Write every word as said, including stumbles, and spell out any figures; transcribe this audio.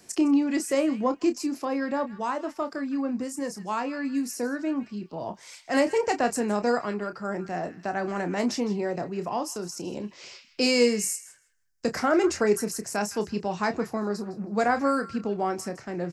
asking you to say what gets you fired up. Why the fuck are you in business? Why are you serving people? And I think that that's another undercurrent that that I want to mention here that we've also seen is the common traits of successful people, high performers, whatever people want to kind of